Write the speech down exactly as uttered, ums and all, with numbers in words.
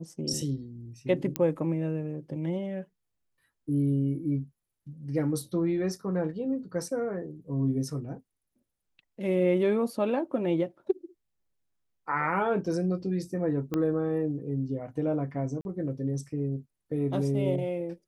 Sí. Sí, ¿Qué sí. tipo de comida debe de tener? Y, y, digamos, ¿tú vives con alguien en tu casa eh, o vives sola? Eh, yo vivo sola con ella. Ah, entonces no tuviste mayor problema en, en llevártela a la casa porque no tenías que Así pedirle. es.